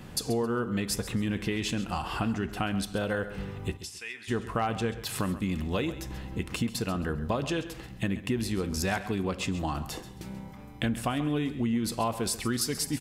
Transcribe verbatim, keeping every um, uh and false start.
This order makes the communication a hundred times better. It saves your project from being late, it keeps it under budget, and it gives you exactly what you want. And finally, we use Office three sixty-five